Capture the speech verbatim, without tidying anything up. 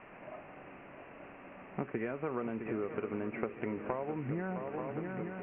Okay guys, I run into a bit of an interesting problem here.